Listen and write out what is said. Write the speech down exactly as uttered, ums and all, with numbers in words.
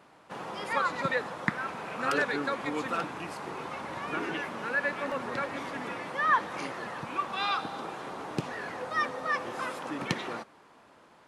Człowiek, na lewej, całkiem przy nim. Na lewej pomocy, całkiem przy nim.